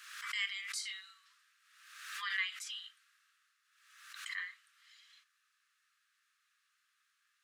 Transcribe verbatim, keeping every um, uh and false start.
that into one nineteen. Okay.